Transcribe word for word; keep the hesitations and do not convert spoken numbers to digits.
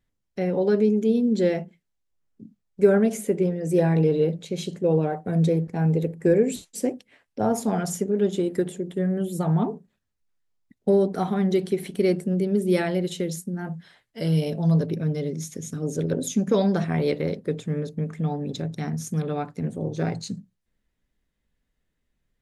E, olabildiğince görmek istediğimiz yerleri çeşitli olarak önceliklendirip görürsek daha sonra Sibel Hoca'yı götürdüğümüz zaman o daha önceki fikir edindiğimiz yerler içerisinden e, ona da bir öneri listesi hazırlarız. Çünkü onu da her yere götürmemiz mümkün olmayacak, yani sınırlı vaktimiz olacağı için.